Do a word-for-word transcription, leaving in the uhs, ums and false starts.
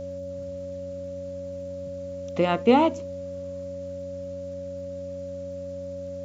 ты опять